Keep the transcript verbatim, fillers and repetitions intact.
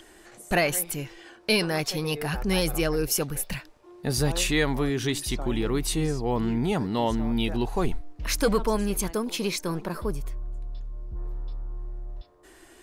Прости. Иначе никак, но я сделаю все быстро. Зачем вы жестикулируете? Он нем, но он не глухой. Чтобы помнить о том, через что он проходит.